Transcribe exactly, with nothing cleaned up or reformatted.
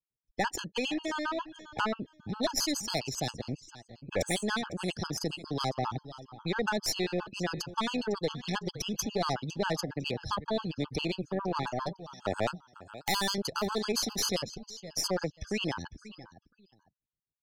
That's a female. Um, let's just say seven. Okay, not when it comes to people like that. You're about to, you know, define your religion. You have the D T R. You guys are going to be a couple. You've been dating for a while. Uh-huh. And a relationship sort of prenup.